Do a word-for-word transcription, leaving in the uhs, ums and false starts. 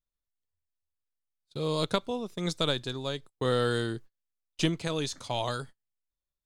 So a couple of the things that I did like were Jim Kelly's car.